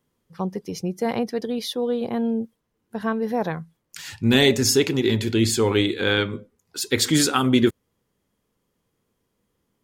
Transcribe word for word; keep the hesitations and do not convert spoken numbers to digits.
Want dit is niet uh, één, twee, drie, sorry en we gaan weer verder. Nee, het is zeker niet één, twee, drie, sorry. Uh, excuses aanbieden